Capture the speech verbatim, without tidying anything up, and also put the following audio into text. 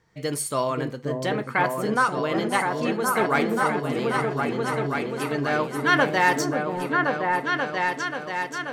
installed and that the Democrats did not win and that he was the rightful winning, even though none of that, none of that, none of that, none of that, none of that.